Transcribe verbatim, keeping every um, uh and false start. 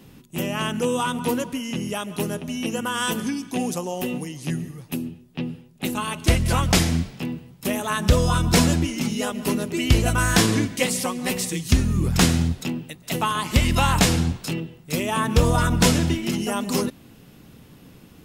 Yeah, I know I'm gonna be, I'm gonna be the man who goes along with you. If I get drunk, well, I know I'm gonna be, I'm gonna be the man who gets drunk next to you. And if I haver, yeah, I know I'm gonna be, I'm gonna